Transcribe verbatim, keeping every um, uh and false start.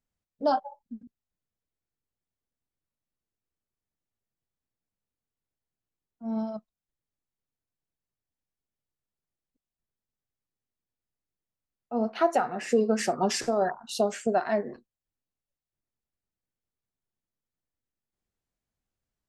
那嗯呃，他讲的是一个什么事儿啊？消失的爱人。